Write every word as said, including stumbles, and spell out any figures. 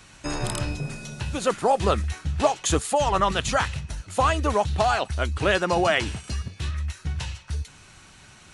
There's a problem. Rocks have fallen on the track. Find the rock pile and clear them away.